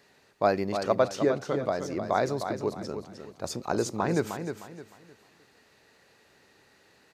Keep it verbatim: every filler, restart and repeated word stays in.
weil die nicht rabattieren können, weil sie eben weisungsgebunden sind. Das sind alles meine